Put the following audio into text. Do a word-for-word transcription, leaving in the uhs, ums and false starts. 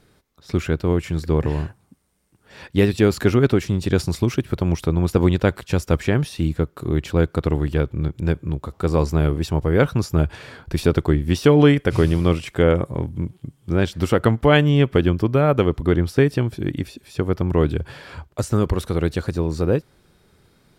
Слушай, это очень здорово. Я тебе скажу, это очень интересно слушать, потому что ну, мы с тобой не так часто общаемся, и как человек, которого я, ну, как казалось, знаю весьма поверхностно, ты всегда такой веселый, такой немножечко, знаешь, душа компании, пойдем туда, давай поговорим с этим, и все в этом роде. Основной вопрос, который я тебе хотел задать,